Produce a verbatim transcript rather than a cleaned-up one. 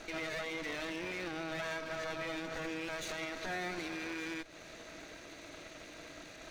بغير علم ويتبع كل شيطان